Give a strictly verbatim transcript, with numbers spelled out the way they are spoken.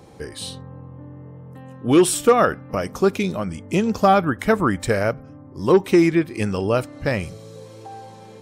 base. We'll start by clicking on the InCloud Recovery tab located in the left pane.